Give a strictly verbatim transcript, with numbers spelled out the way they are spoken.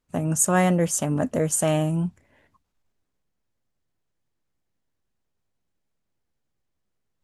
thing, so I understand what they're saying.